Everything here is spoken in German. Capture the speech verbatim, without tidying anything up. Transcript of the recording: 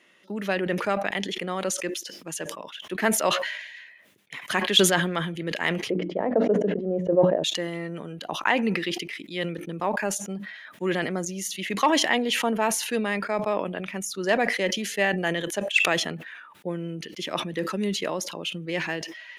gut, weil du dem Körper endlich genau das gibst, was er braucht. Du kannst auch ja, praktische Sachen machen, wie mit einem Klick die Einkaufsliste für die nächste Woche erstellen und auch eigene Gerichte kreieren mit einem Baukasten, wo du dann immer siehst, wie viel brauche ich eigentlich von was für meinen Körper, und dann kannst du selber kreativ werden, deine Rezepte speichern und dich auch mit der Community austauschen, wer halt